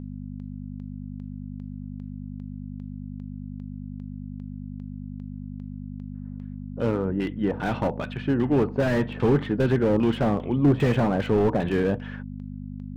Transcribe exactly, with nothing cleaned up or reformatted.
呃，也也还好吧。就是如果在求职的这个路上路线上来说，我感觉